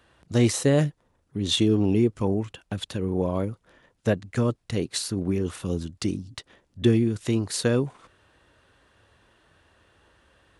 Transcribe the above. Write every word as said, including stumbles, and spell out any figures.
They say, resumed Leopold after a while, that God takes the will for the deed. Do you think so?